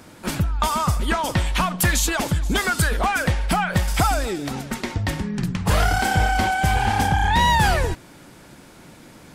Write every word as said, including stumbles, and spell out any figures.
Uh-uh, yo, attention, numéro hey, hey, hey.